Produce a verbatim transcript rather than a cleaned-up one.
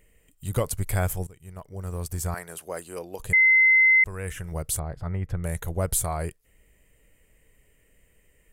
you got to be careful that you're not one of those designers where you're looking at inspiration websites. I need to make a website